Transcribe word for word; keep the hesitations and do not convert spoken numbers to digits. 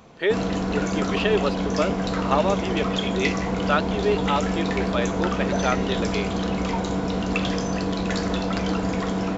फिर उनकी विषय वस्तु पर भावाभिव्यक्ति दें ताकि वे आपके प्रोफाइल को पहचानने लगें।